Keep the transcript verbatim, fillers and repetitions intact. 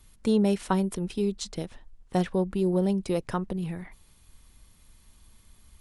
Thee may find some fugitive that will be willing to accompany her.